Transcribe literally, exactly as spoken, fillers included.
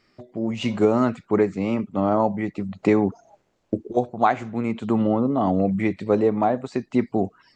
corpo gigante, por exemplo, não é um objetivo de ter o, o corpo mais bonito do mundo, não. O objetivo ali é mais você, tipo,